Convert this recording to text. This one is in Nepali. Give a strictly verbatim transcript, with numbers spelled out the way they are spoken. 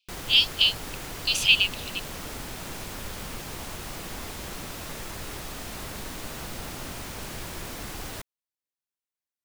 कसैले भन्यो